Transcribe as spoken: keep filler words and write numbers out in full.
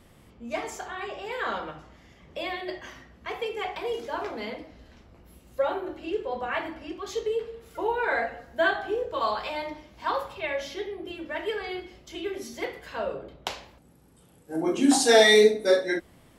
Yes, I am. And I think that any government from the people, by the people, should be for the people. And healthcare shouldn't be regulated to your zip code. And would you say that you're